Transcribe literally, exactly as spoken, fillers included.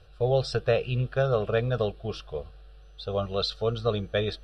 Fou el setè inca del regne del Cusco, segons les fonts de l'Imperi Espanyol.